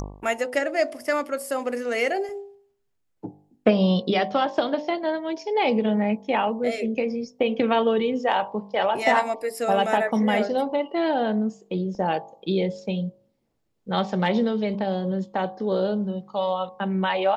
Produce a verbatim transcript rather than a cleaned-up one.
Mas eu quero ver, por ser uma produção brasileira, né? Tem, e a atuação da Fernanda Montenegro, né? Que é algo assim É, que a gente tem que valorizar, porque ela e ela é tá, uma pessoa ela tá com mais de maravilhosa. noventa anos, exato. E assim, nossa, mais de noventa anos, tá atuando com a a maior